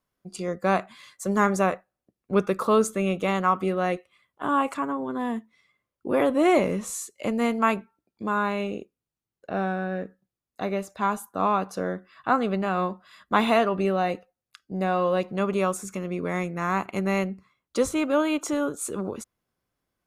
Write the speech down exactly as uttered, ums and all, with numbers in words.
to your gut. Sometimes that with the clothes thing again, I'll be like, oh, I kind of want to wear this, and then my my uh I guess past thoughts, or I don't even know, my head will be like, no, like nobody else is going to be wearing that. And then just the ability to